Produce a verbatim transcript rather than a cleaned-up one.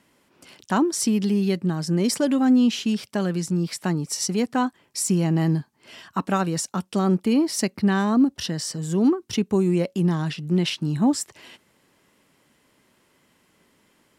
Tam sídlí jedna z nejsledovanějších televizních stanic světa, C N N. A právě z Atlanty se k nám přes Zoom připojuje i náš dnešní host,